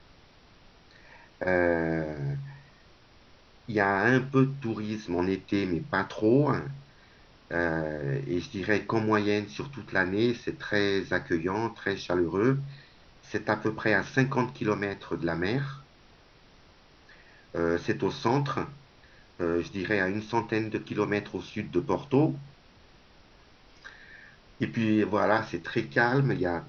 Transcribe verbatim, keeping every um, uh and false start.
Euh, il y a un peu de tourisme en été, mais pas trop. Euh, et je dirais qu'en moyenne, sur toute l'année, c'est très accueillant, très chaleureux. C'est à peu près à cinquante kilomètres de la mer. Euh, c'est au centre, euh, je dirais à une centaine de kilomètres au sud de Porto. Et puis voilà, c'est très calme, il y a